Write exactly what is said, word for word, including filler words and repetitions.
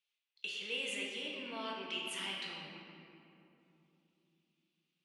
Ich lese jeden Morgen die Zeitung.